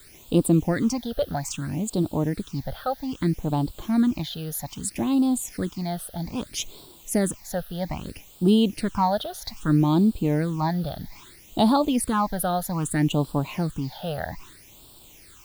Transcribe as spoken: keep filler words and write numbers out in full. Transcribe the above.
It's important to keep it moisturized in order to keep it healthy and prevent common issues such as dryness, flakiness, and itch, says Sophia Begg, lead trichologist for Monpure London. A healthy scalp is also essential for healthy hair.